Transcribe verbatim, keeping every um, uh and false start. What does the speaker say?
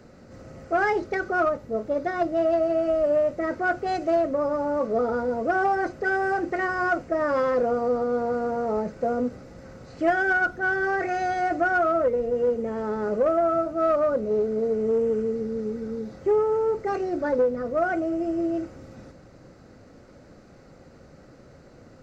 Oi sta Gospode daje, ta pokidemo vostom travka rostom, що каре волина вони, що каре волина вони.